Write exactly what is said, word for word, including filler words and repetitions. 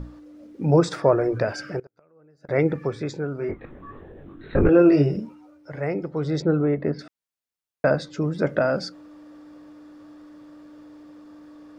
most following tasks. And the third one is ranked positional weight. Similarly, ranked positional weight is task. Choose the task